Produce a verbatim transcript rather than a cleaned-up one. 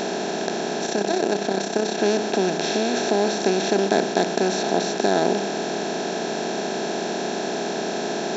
Select the fastest way to G four Station Backpackers Hostel.